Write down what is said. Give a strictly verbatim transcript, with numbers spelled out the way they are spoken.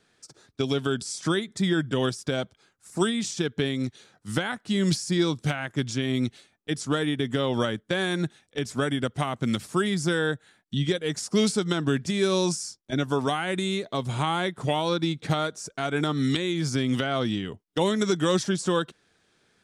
delivered straight to your doorstep, free shipping, vacuum sealed packaging. It's ready to go right then. It's ready to pop in the freezer. You get exclusive member deals and a variety of high quality cuts at an amazing value. Going to the grocery store